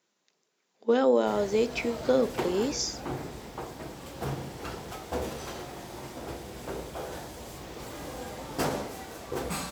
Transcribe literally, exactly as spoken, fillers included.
Where were they to go, please?